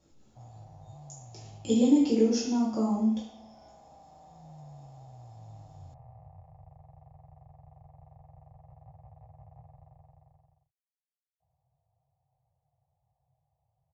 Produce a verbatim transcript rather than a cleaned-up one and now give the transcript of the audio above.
Ирина Кирюшина аккаунт.